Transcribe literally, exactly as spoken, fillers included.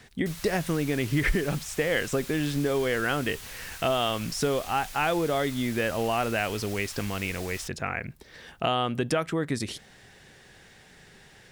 you're definitely going to hear it upstairs. Like there's just no way around it. Um, so I, I would argue that a lot of that was a waste of money and a waste of time. Um, the ductwork is a